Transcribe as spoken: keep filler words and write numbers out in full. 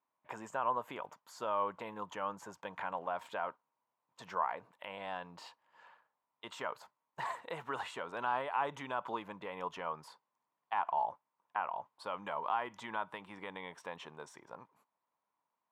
because he's not on the field. So Daniel Jones has been kind of left out to dry, and it shows. It really shows. And I, I do not believe in Daniel Jones at all. At all. So, no, I do not think he's getting an extension this season.